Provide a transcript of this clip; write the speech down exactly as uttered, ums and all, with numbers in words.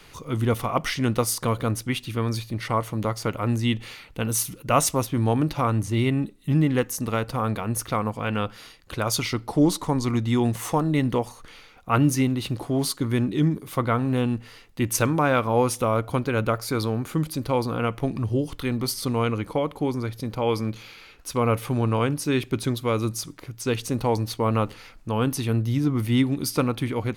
wieder verabschieden. Und das ist auch ganz wichtig, wenn man sich den Chart vom DAX halt ansieht, dann ist das, was wir momentan sehen, in den letzten drei Tagen ganz klar noch eine klassische Kurskonsolidierung von den doch ansehnlichen Kursgewinn im vergangenen Dezember heraus. Da konnte der DAX ja so um fünfzehntausendeinhundert Punkten hochdrehen bis zu neuen Rekordkursen, sechzehntausendzweihundertfünfundneunzig bzw. sechzehntausendzweihundertneunzig, und diese Bewegung ist dann natürlich auch jetzt